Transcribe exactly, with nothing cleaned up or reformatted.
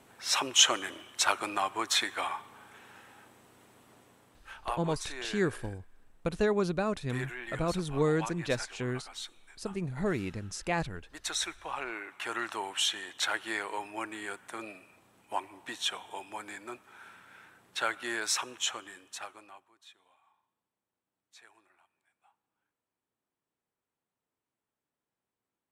삼촌인 작은 아버지가 almost cheerful, but there was about him, about his words and gestures, something hurried and scattered. 미처 슬퍼할 겨를도 없이 자기의 어머니였던 왕비죠. 어머니는 자기의 삼촌인 작은 아버지와 재혼을 합니다.